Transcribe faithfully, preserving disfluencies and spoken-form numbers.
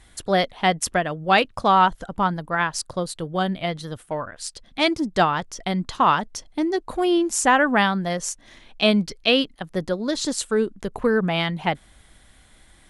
Split had spread a white cloth upon the grass close to one edge of the forest, and Dot and Tot and the Queen sat around this and ate of the delicious fruit the queer man had.